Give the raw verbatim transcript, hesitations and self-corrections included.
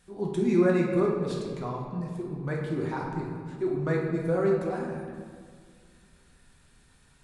It will do you any good, Mister Carton, if it will make you happy. It will make me very glad.